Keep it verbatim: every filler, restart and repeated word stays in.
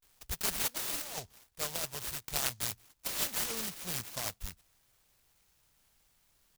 Because we know the level two can be easily free party.